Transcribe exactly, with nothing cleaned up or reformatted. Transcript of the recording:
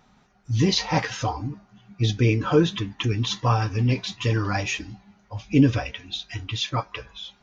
This hackathon is being hosted to inspire the next generation of innovators and disruptors.